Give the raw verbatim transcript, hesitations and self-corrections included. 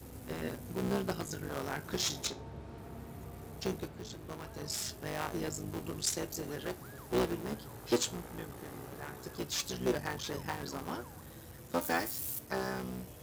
Bunları da hazırlıyorlar kış için. Çünkü kışın domates veya yazın bulduğunuz sebzeleri bulabilmek hiç mümkün değil. Artık yetiştiriliyor her şey her zaman. Fakat